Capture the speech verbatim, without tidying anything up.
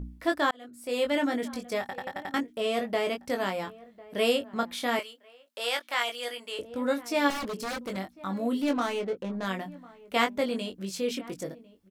ദീർഘകാലം സേവനമനുഷ്ഠിച്ച Oman air ഡയറക്ടറായ ray McSharry air കാരിയറിന്റെ തുടർച്ചയായ വിജയത്തിന് അമൂല്യമായത് എന്നാണ് കാത്തലിനെ വിശേഷിപ്പിച്ചത്.